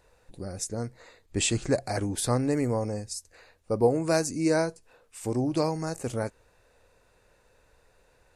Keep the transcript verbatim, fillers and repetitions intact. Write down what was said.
و اصلا به شکل عروسان نمیمانست و با اون وضعیت فرود آمد رد